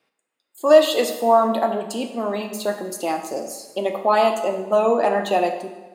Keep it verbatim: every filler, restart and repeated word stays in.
Flysch is formed under deep marine circumstances, in a quiet and low energetic